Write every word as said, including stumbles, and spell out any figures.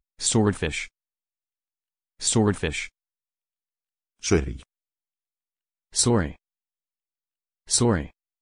Swordfish. Swordfish. Sorry. Sorry. Sorry.